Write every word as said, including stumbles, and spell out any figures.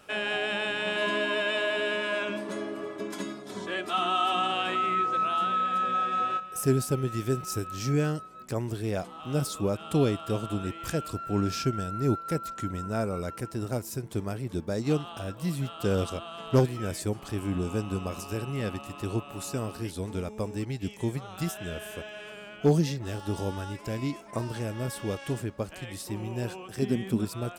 C'est le samedi vingt-sept juin qu'Andrea Nasuato a été ordonné prêtre pour le chemin néo-catéchuménal à la cathédrale Sainte-Marie de Bayonne à dix-huit heures. L'ordination prévue le vingt-deux mars dernier avait été repoussée en raison de la pandémie de covid dix-neuf. Originaire de Rome en Italie, Andrea Nasuato fait partie du séminaire Redemptorismati